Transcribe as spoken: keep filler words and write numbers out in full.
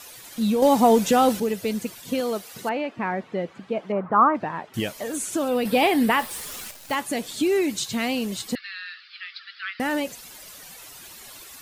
your whole job would have been to kill a player character to get their die back. Yep. So again, that's that's a huge change to the, you know, to the dynamics.